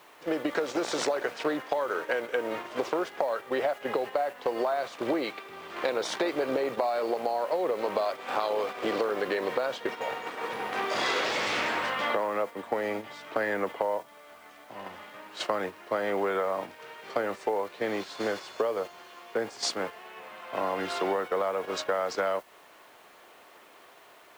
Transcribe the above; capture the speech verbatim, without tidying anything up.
Me because this is like a three-parter, and, and the first part, we have to go back to last week and a statement made by Lamar Odom about how he learned the game of basketball. Growing up in Queens, playing in the park, um, it's funny, playing with, um, playing for Kenny Smith's brother, Vincent Smith. Um, used to work a lot of us guys out.